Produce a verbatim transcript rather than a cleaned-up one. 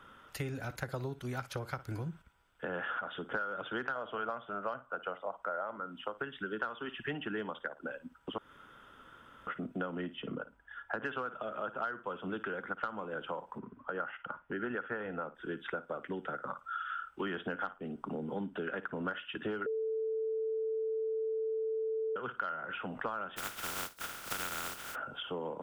till att ta lut och jakta kappingen? Eh, alltså till, alltså vi tar så i landsen rätt att just och ja, men så finns det vi tar så inte finns det lemarskap med. Så no mycket men det är så ett ett arbete som ligger ekla framåt där så av hjärta. Vi vill ju få in att vi släpper att låta och just när kapping och under ekon mesh till orkar som klarar sig så